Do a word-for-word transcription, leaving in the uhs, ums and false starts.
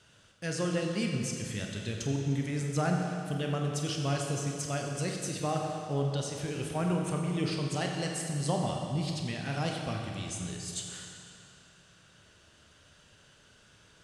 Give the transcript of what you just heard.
Er soll der Lebensgefährte der Toten gewesen sein, von der man inzwischen weiß, dass sie zweiundsechzig war und dass sie für ihre Freunde und Familie schon seit letztem Sommer nicht mehr erreichbar gewesen ist.